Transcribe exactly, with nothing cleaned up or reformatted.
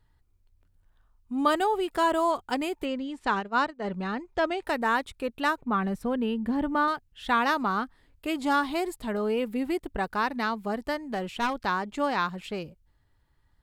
મનોવિકારો અને તેની સારવાર દરમિયાન તમે કદાચ કેટલાક માણસોને ઘરમાં, શાળામાં કે જાહેર સ્થળોએ વિવિધ પ્રકારના વર્તન દર્શાવતા જોયા હશે.